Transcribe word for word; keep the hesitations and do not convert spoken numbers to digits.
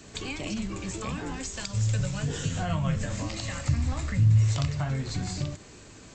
Okay. I don't like that bottle. Sometimes it's just